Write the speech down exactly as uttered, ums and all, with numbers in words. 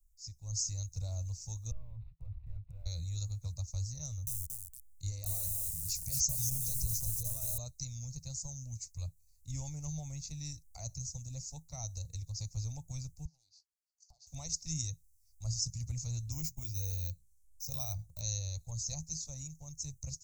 se concentra no fogão, se concentra em outra coisa que ela tá fazendo, e aí ela, ela dispersa muito a atenção dela, ela tem muita atenção múltipla. E homem, normalmente, ele, a atenção dele é focada, ele consegue fazer uma coisa por vez, faz com maestria. Mas se você pedir pra ele fazer duas coisas, é, sei lá, é, conserta isso aí enquanto você presta